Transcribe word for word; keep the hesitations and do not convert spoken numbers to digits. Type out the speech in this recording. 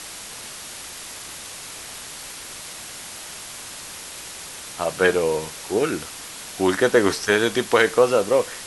Ah, pero cool. Cool que te guste ese tipo de cosas, bro.